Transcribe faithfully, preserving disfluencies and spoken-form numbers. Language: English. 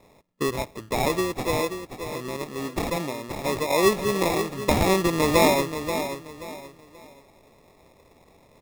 It has to die to itself, and then it moves to someone. It has always remained bound in the laws